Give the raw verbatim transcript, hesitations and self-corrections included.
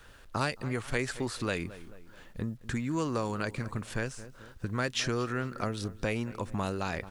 I am your faithful slave, and to you alone I can confess that my children are the bane of my life.